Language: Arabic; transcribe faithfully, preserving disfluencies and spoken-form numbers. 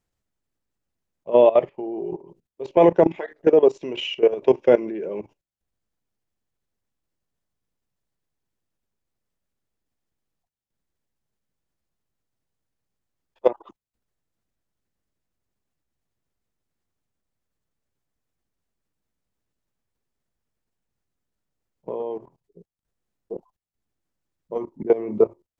اه عارفه، بسمع له كام حاجة كده بس مش توب فان ليه أوي. ف- اه، قلت جامد ده.